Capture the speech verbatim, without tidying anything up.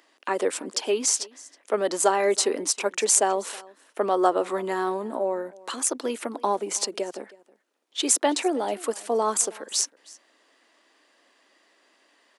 either from taste, from a desire to instruct herself, from a love of renown, or possibly from all these together. She spent her life with philosophers.